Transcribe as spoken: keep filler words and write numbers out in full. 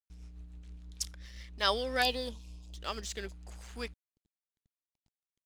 Now, we'll write it. I'm just gonna quick.